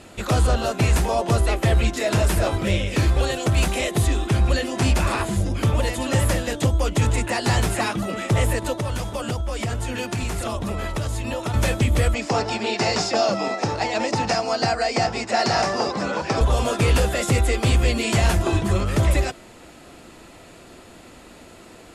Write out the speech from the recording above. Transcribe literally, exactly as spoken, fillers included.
Because all of these robbers are very jealous of me. Wanna no be ketu, wanna no be powerful. Wanna to listen the top of duty talantaku. Let's say to polo polo polo to repeat talking. Plus you know I'm very very funky me that shovel. I am into that one la raya vitala book. Como que lo feshete mi veni ya book.